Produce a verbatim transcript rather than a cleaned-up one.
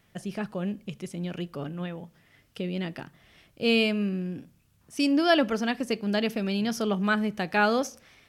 las hijas con este señor rico nuevo que viene acá. Eh, sin duda los personajes secundarios femeninos son los más destacados.